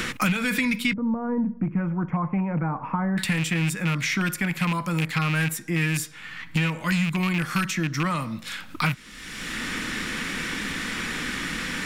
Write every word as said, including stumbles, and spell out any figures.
Another thing to keep in mind, because we're talking about higher tensions, and I'm sure it's going to come up in the comments, is, you know, are you going to hurt your drum? I've